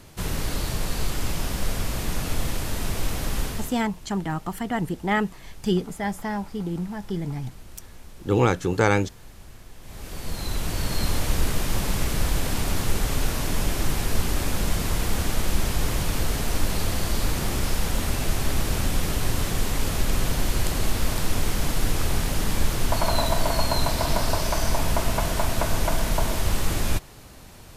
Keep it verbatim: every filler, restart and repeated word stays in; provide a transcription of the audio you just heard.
a sê an, trong đó có phái đoàn Việt Nam, thể hiện ra sao khi đến Hoa Kỳ lần này ạ? Đúng là chúng ta đang